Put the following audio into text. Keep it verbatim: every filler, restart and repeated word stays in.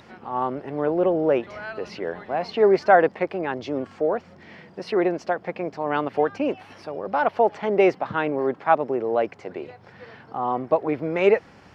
um, and we're a little late this year. Last year we started picking on June fourth. This year we didn't start picking until around the fourteenth, so we're about a full ten days behind where we'd probably like to be. Um, but we've made it